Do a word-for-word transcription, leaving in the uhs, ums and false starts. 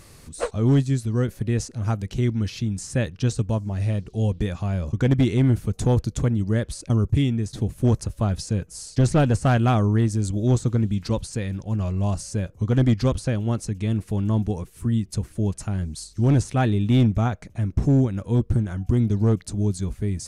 I always use the rope for this and have the cable machine set just above my head or a bit higher. We're going to be aiming for twelve to twenty reps and repeating this for four to five sets. Just like the side lateral raises, we're also going to be drop setting on our last set. We're going to be drop setting once again for a number of three to four times. You want to slightly lean back and pull and open and bring the rope towards your face.